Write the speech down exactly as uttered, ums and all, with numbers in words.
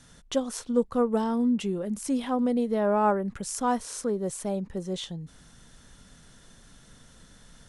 Just look around you and see how many there are in precisely the same position.